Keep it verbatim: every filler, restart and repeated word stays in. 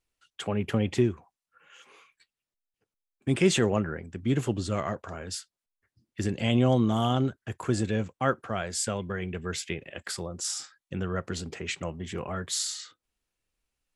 twenty twenty-two. In case you're wondering, the Beautiful Bizarre Art Prize is an annual non-acquisitive art prize celebrating diversity and excellence in the representational visual arts